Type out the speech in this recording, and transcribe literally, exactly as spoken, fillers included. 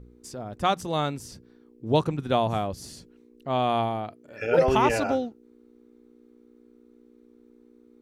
Uh, Todd Salons, welcome to the Dollhouse. Uh, possible. Yeah.